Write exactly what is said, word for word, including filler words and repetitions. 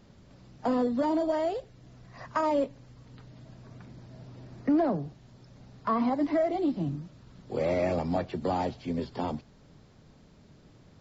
Uh, run away? I... No. I haven't heard anything. Well, I'm much obliged to you, Miss Thompson.